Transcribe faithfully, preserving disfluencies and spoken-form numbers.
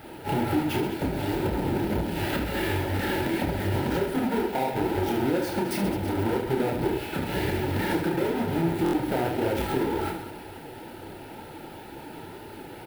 Confucio. Preferable operators are less fatigued and more productive. The Cabela U thirty-five dash four